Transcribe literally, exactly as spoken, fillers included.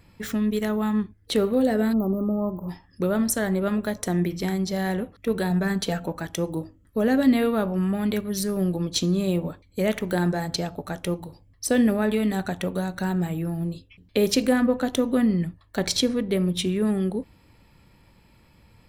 bifumbira wamu. Ky'oba olaba nga ne muwogo bwe bamusala ne bamugatta mu bijanjaalo tugamba nti ako katogo. Olaba ne bwe bwa bummonde buzungu mu kinyeebwa era tugamba nti ako katogo. So nno waliyo n'akatogo ak'amayuuni. Ekigambo katogo nno kati kivudde mu kiyungu